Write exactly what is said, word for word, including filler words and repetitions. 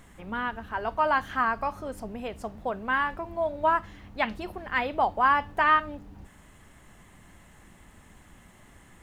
มากอะค่ะแล้วก็ราคาก็คือสมเหตุสมผลมากก็งงว่าอย่างที่คุณไอซ์บอกว่าจ้าง